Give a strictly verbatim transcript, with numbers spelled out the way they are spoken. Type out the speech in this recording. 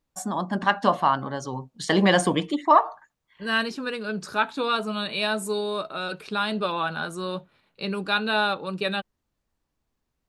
und einen Traktor fahren oder so. Stelle ich mir das so richtig vor? Na, nicht unbedingt im Traktor, sondern eher so äh, Kleinbauern. Also in Uganda und generell